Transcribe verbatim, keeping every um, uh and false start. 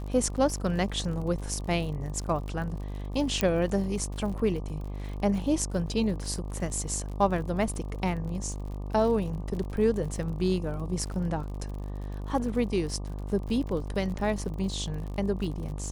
His close connection with Spain and Scotland ensured his tranquility and his continued successes over domestic enemies, owing to the prudence and vigor of his conduct, had reduced the people to entire submission and obedience.